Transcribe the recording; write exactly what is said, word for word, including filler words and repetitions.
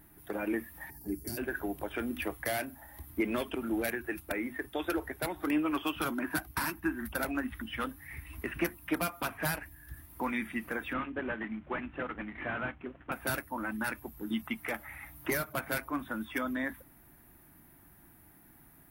electorales, alcaldes, como pasó en Michoacán y en otros lugares del país. Entonces, lo que estamos poniendo nosotros a la mesa antes de entrar a una discusión es que, qué va a pasar con la infiltración de la delincuencia organizada, qué va a pasar con la narcopolítica, qué va a pasar con sanciones